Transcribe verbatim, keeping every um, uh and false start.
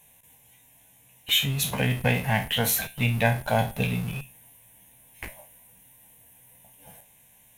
She is played by actress Linda Cardellini.